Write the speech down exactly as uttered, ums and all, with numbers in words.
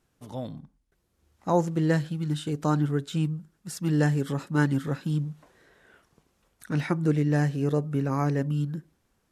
Rum. أعوذ بالله من الشيطان الرجيم بسم الله الرحمن الرحيم الحمد لله رب العالمين